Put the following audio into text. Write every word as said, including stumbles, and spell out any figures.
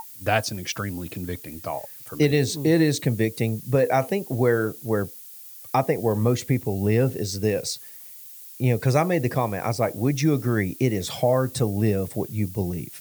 that's an extremely convicting thought for me. It is, it is convicting, but I think where, where, I think where most people live is this, you know, because I made the comment, I was like, would you agree it is hard to live what you believe?